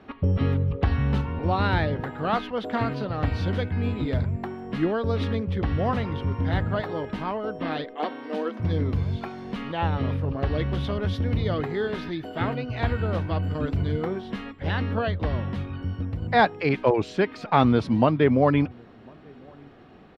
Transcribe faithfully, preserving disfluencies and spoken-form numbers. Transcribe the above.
Live across Wisconsin on Civic Media, you're listening to Mornings with Pat Kreitlow, powered by Up North News. Now, from our Lake Wissota studio, here is the founding editor of Up North News, Pat Kreitlow. At eight oh six on this Monday morning,